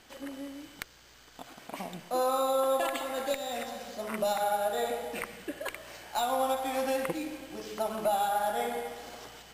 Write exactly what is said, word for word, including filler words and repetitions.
Oh, I wanna dance with somebody. I wanna feel the heat with somebody.